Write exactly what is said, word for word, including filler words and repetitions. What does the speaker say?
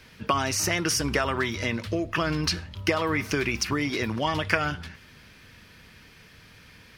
By Sanderson Gallery in Auckland, Gallery thirty-three in Wanaka,